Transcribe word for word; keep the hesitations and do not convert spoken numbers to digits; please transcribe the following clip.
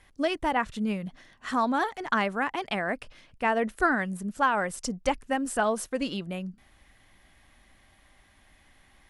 Late that afternoon, Helma and Ivra and Eric gathered ferns and flowers to deck themselves for the evening.